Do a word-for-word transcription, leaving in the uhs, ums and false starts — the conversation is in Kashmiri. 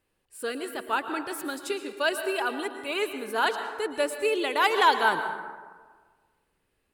سٲنس اپارٹمنٹس منٛز چھ حفاظتی عملہٕ تیز مزاج تہٕ دستی لڑایہ لاگان۔